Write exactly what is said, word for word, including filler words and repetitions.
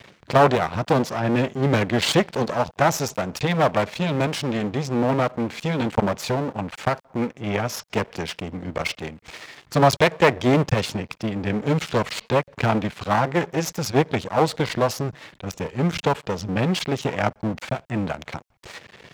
Claudia hat uns eine E-Mail geschickt und auch das ist ein Thema bei vielen Menschen, die in diesen Monaten vielen Informationen und Fakten eher skeptisch gegenüberstehen. Zum Aspekt der Gentechnik, die in dem Impfstoff steckt, kam die Frage, ist es wirklich ausgeschlossen, dass der Impfstoff das menschliche Erbgut verändern kann?